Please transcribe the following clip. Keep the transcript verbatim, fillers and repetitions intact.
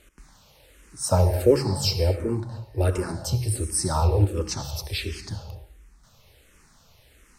Sein Forschungsschwerpunkt war die antike Sozial- und Wirtschaftsgeschichte.